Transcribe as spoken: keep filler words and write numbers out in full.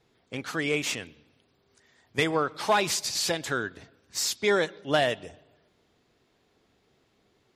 in creation. They were Christ-centered, Spirit-led.